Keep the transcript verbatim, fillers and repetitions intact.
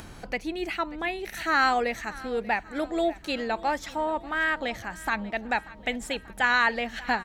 แต่ที่นี่ทำไม่คาวเลยค่ะคือแบบลูกๆกินแล้วก็ชอบมากเลยค่ะสั่งกันแบบเป็นสิบจานเลยค่ะ